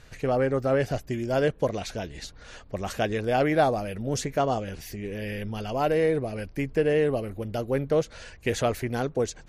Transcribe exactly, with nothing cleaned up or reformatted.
Que va a haber otra vez actividades por las calles, por las calles de Ávila. Va a haber música, va a haber eh, malabares, va a haber títeres, va a haber cuentacuentos, que eso al final pues